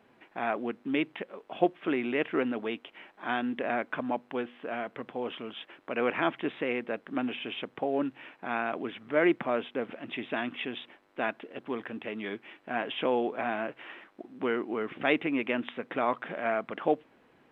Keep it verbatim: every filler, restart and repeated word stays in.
uh, would meet hopefully later in the week and uh, come up with uh, proposals. But I would have to say that Minister Sapone uh, was very positive, and she's anxious that it will continue. Uh, so uh, we're we're fighting against the clock, uh, but hope